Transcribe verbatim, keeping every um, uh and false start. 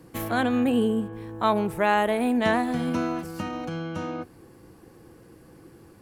Fun of me on Friday nights.